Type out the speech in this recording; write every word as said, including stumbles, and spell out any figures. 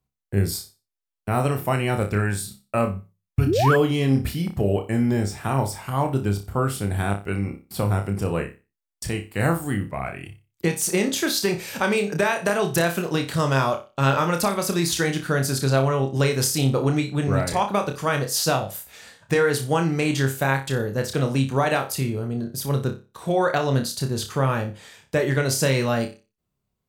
is now that I'm finding out that there's a bajillion people in this house, how did this person happen so happen to like take everybody? It's interesting. I mean, that that'll definitely come out. Uh, I'm going to talk about some of these strange occurrences because I want to lay the scene. But when we when right. we talk about the crime itself, there is one major factor that's going to leap right out to you. I mean, it's one of the core elements to this crime that you're going to say, like,